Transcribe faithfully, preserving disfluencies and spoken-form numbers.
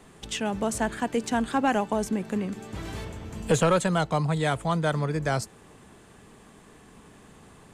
را با سرخط چند خبر آغاز می‌کنیم. اظهارات مقام‌های افغان در مورد دست